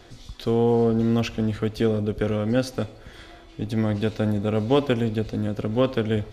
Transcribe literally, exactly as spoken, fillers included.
то немножко не хватило до первого места. Видимо, где-то не доработали, где-то не отработали.